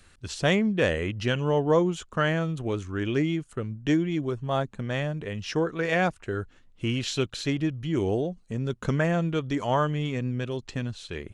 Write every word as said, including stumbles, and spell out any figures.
The same day, General Rosecrans was relieved from duty with my command, and shortly after he succeeded Buell in the command of the army in Middle Tennessee.